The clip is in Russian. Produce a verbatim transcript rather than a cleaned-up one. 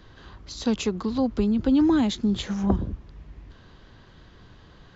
сочи глупый не понимаешь ничего